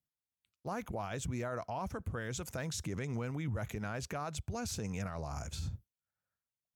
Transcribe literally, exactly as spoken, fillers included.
Likewise, we are to offer prayers of thanksgiving when we recognize God's blessing in our lives.